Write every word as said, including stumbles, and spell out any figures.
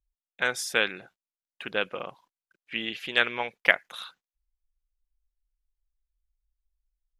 Un seul, tout d'abord, puis finalement quatre.